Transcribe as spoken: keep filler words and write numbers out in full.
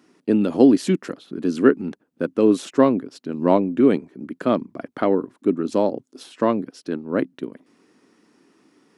In the Holy Sutras it is written that those strongest in wrongdoing can become, by power of good resolve, the strongest in right doing.